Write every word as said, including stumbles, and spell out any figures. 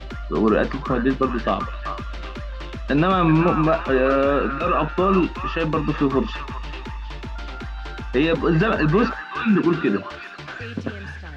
ورئاسة الخواديم برضه صعبة. انما م... م... آه، دوري ابطال شايف برضه فيه فرصة. هي البوست بيقول كده.